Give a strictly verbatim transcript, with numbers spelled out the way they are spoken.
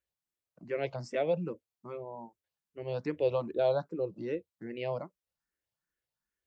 Yo no alcancé a verlo, no, no me dio tiempo, lo- la verdad es que lo olvidé, me venía ahora.